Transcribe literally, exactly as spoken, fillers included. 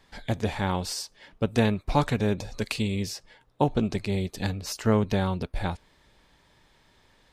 at the house, but then pocketed the keys, opened the gate, and strode down the path.